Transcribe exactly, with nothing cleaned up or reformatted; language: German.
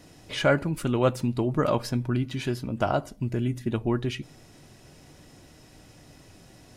Nach der Gleichschaltung verlor Zumtobel auch sein politisches Mandat und erlitt wiederholte Schicksalsschläge.